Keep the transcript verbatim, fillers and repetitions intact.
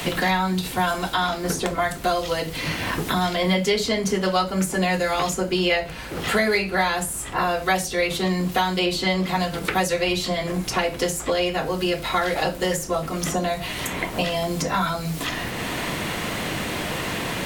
The ground from um, Mister Mark Bellwood. Um, in addition to the Welcome Center, there will also be a prairie grass uh, restoration foundation, kind of a preservation type display that will be a part of this Welcome Center. And um,